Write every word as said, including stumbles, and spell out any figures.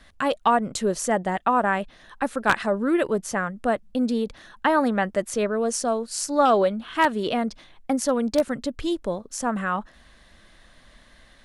I oughtn't to have said that, ought I? I forgot how rude it would sound, but, indeed, I only meant that Saber was so slow and heavy and, and so indifferent to people, somehow.